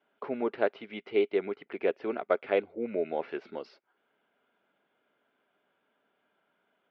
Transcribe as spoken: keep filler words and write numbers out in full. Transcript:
Kommutativität der Multiplikation, aber kein Homomorphismus.